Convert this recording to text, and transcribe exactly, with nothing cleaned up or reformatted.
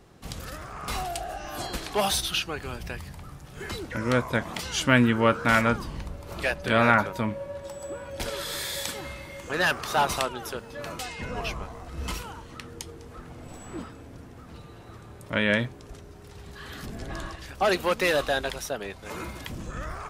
Basszus, megöltek. Megöltek? És mennyi volt nálad? Kettő. Ja, látom. Vagy nem, száz harmincöt. Most már. Ajjaj. Alig volt élete ennek a szemétnek.